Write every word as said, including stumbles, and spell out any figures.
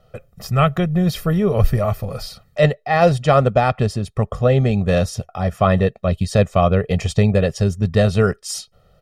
But it's not good news for you, O Theophilus. And as John the Baptist is proclaiming this, I find it, like you said, Father, interesting that it says the deserts.